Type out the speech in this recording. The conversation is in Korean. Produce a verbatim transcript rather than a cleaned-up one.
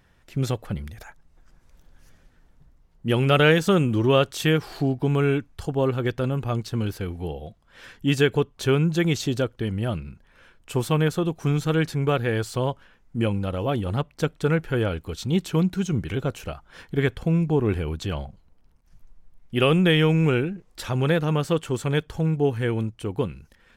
김석환입니다. 명나라에서 누르하치의 후금을 토벌하겠다는 방침을 세우고 이제 곧 전쟁이 시작되면 조선에서도 군사를 증발해서 명나라와 연합작전을 펴야 할 것이니 전투 준비를 갖추라, 이렇게 통보를 해오죠. 이런 내용을 자문에 담아서 조선에 통보해온 쪽은